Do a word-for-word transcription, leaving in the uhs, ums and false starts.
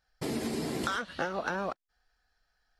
Ow, ow, ow.